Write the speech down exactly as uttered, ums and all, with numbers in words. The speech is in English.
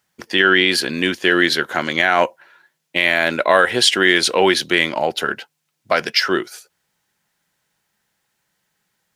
theories and new theories are coming out, and our history is always being altered by the truth.